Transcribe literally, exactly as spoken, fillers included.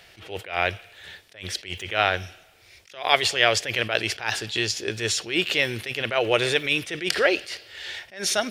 people of God, thanks be to God. So obviously I was thinking about these passages this week and thinking about what does it mean to be great. And some